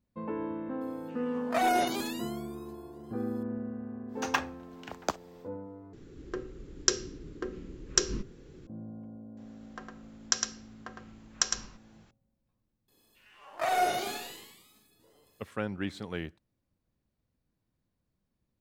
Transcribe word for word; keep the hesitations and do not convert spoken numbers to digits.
A friend recently